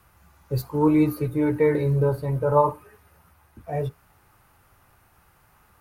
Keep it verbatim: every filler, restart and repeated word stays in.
The school is situated in the centre of Ashdown.